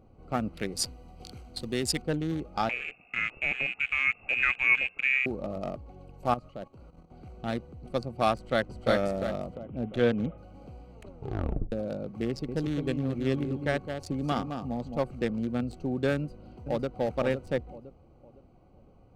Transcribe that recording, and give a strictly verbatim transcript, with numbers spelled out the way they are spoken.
countries. So basically, I uh, fast track. I, it was a fast track uh, uh, journey. Uh, basically, when you really look at SEMA, most of them, even students or the corporate sector,